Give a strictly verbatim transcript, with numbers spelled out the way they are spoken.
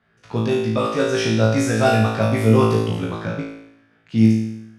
קודם דיברתי על זה שלדעתי זה רע למכבי ולא יותר טוב למכבי. כי